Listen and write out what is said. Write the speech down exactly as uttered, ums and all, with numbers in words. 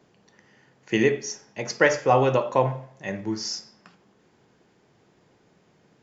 Phillips Xpressflower dot com and Boost